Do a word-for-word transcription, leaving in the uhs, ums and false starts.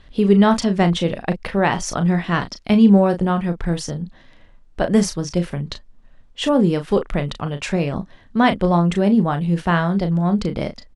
He would not have ventured a caress on her hat any more than on her person, but this was different. Surely a footprint on a trail might belong to anyone who found and wanted it.